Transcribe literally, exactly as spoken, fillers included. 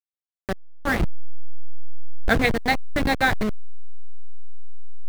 Okay, the next thing I got in